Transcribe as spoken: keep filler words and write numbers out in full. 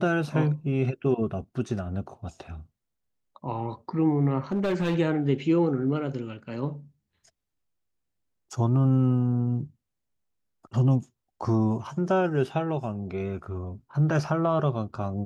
달 어, 살기 해도 나쁘진 않을 것 같아요. 어, 그러면은 한 달 살기 하는데 비용은 얼마나 들어갈까요? 저는, 저는 그 한 달을 살러 간 게 그 한 달 살러 간, 간